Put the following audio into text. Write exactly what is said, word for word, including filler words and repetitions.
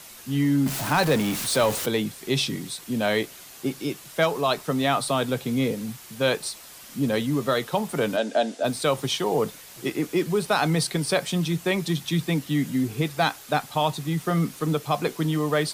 you had any self-belief issues. You know, it, it felt like from the outside looking in that, you know, you were very confident and, and, and self-assured. It, it, it was that a misconception, do you think? Do, do you think you, you hid that, that part of you from, from the public when you were racing?